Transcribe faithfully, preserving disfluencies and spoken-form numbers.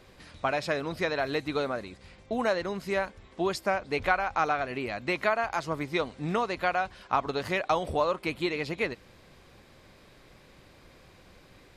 para esa denuncia del Atlético de Madrid. Una denuncia puesta de cara a la galería, de cara a su afición, no de cara a proteger a un jugador que quiere que se quede.